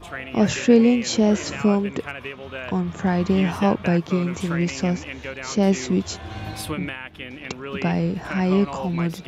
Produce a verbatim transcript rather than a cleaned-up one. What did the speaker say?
Australian shares firmed on Friday, helped by gains in resource shares which by higher commodity